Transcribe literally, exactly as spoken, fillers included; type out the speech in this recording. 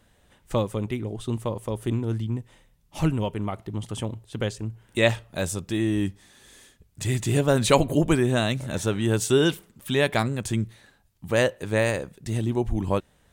for, for en del år siden, for, for at finde noget lignende. Hold nu op en magtdemonstration, Sebastian. Ja, altså det, det, det har været en sjov gruppe det her, ikke? Altså vi har siddet flere gange og tænkt, hvad, hvad det her Liverpool-hold,